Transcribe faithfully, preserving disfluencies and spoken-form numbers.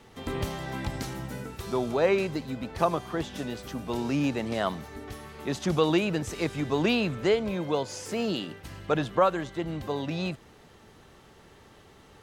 The way that you become a Christian is to believe in Him, is to believe. And if you believe, then you will see. But his brothers didn't believe.